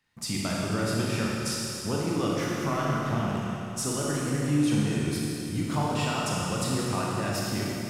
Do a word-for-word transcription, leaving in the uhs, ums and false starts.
To by Progressive Insurance. Whether you love true crime or comedy, celebrity interviews or news, you call the shots on what's in your podcast queue.